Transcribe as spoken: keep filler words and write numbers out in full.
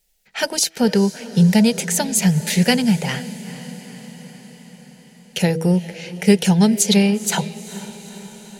하고 싶어도 인간의 특성상 불가능하다. 결국 그 경험치를 적,